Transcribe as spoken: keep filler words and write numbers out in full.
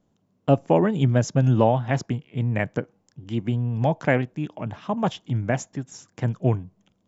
A foreign investment law has been enacted, giving more clarity on how much investors can own.